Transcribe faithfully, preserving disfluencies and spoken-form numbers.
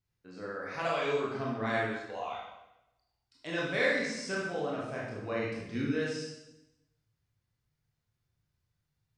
or how do I overcome writer's block? And a very simple and effective way to do this